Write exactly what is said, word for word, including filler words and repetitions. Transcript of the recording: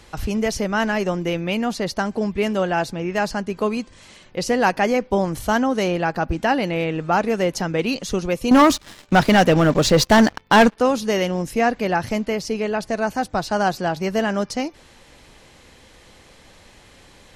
A fin de semana y donde menos se están cumpliendo las medidas anti-COVID es en la calle Ponzano de la capital, en el barrio de Chamberí. Sus vecinos, imagínate, bueno, pues están hartos de denunciar que la gente sigue en las terrazas pasadas las diez de la noche